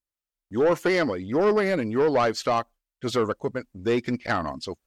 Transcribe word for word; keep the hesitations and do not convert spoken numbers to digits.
Your family, your land, and your livestock deserve equipment they can count on. So